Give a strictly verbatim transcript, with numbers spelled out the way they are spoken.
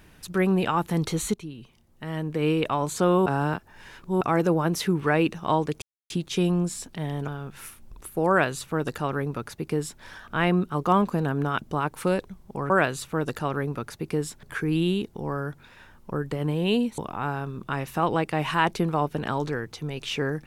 bring the authenticity. And they also uh, are the ones who write all the t- teachings and uh, f- for us for the coloring books, because I'm Algonquin, I'm not Blackfoot, or for us for the coloring books, because Cree or or Dene, um, I felt like I had to involve an elder to make sure